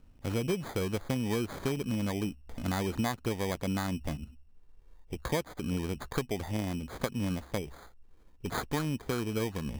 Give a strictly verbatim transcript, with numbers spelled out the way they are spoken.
As I did so, the thing whizzed straight at me in a leap, and I was knocked over like a ninepin. It clutched at me with its crippled hand and struck me in the face. Its spring carried it over me,